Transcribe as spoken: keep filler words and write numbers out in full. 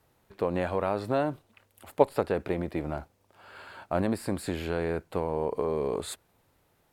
Je to nehorázne, v podstate aj primitívne. A nemyslím si, že je to